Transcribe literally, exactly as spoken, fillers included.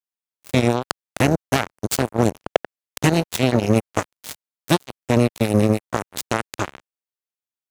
feel, and mountains of wind. Penny Canyon Books. Visit penny canyon books dot com.